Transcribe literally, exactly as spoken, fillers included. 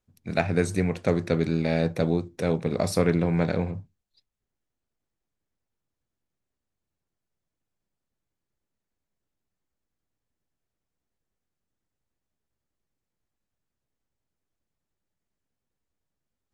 الأحداث دي مرتبطة بالتابوت أو بالآثار اللي هم لقوها.